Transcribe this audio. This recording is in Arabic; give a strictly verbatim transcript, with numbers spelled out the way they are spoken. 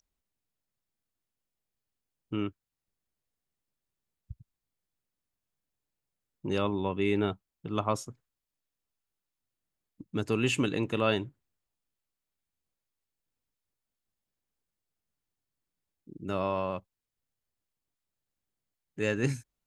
مم. يلا بينا. إيه اللي حصل؟ ما تقوليش من الانكلاين. ده دي, دي